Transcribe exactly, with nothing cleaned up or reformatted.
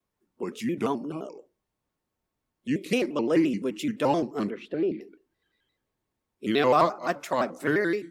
what you don't know. You can't believe what you don't understand. You know, I, I tried very